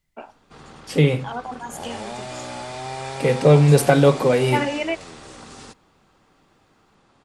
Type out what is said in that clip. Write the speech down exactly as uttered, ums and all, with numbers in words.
Sí, ahora más que antes. que todo el mundo está loco ahí. Ya viene